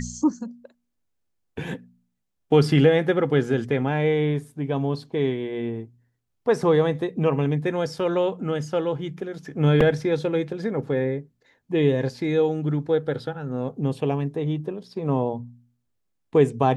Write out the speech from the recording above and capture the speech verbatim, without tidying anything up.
Posiblemente, pero pues el tema es, digamos que, pues obviamente, normalmente no es solo, no es solo Hitler, si- no debe haber sido solo Hitler, sino fue, debe haber sido un grupo de personas, no, no solamente Hitler, sino pues varios.